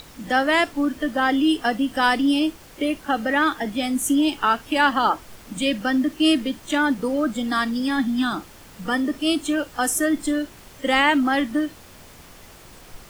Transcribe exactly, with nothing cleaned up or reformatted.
दवै पुर्तगाली अधिकारियें ते खबरां एजेंसियें आखेआ हा जे बंधकें बिच्चां दो जनानियां हियां। बंधकें च असल च त्रै मर्द